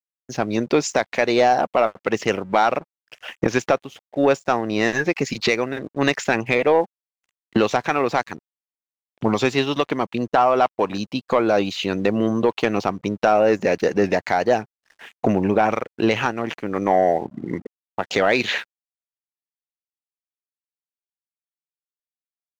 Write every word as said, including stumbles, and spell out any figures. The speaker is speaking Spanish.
pensamiento está creada para preservar ese status quo estadounidense que si llega un, un extranjero, lo sacan o lo sacan. No sé si eso es lo que me ha pintado la política o la visión de mundo que nos han pintado desde allá, desde acá allá, como un lugar lejano al que uno no, ¿para qué va a ir?